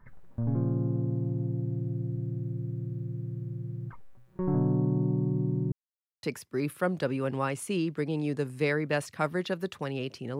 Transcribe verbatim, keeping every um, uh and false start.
Brief from W N Y C, bringing you the very best coverage of the twenty eighteen election.